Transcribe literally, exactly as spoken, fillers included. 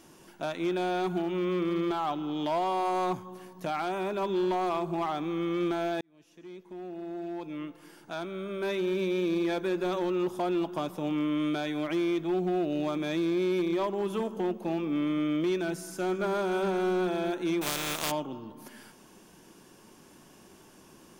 أإله مع الله تعالى الله عما يشركون أمن يبدأ الخلق ثم يعيده ومن يرزقكم من السماء والأرض